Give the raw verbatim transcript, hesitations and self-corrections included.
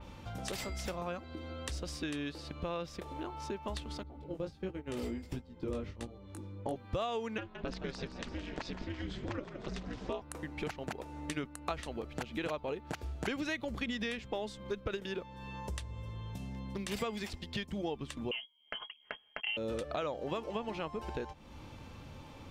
Ça, ça ne sert à rien. Ça, c'est pas... C'est combien? C'est pas un sur cinquante. On va se faire une, une petite hache en, en baoun. Parce que c'est plus, plus useful. Enfin, c'est plus fort qu'une pioche en bois. Une hache en bois. Putain, j'ai galéré à parler. Mais vous avez compris l'idée, je pense. Vous n'êtes pas débile. Donc, je vais pas vous expliquer tout, hein, parce que... Euh, alors, on va, on va manger un peu, peut-être.